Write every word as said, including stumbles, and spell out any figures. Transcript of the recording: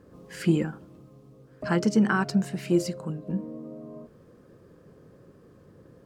vier. Halte den Atem für vier Sekunden.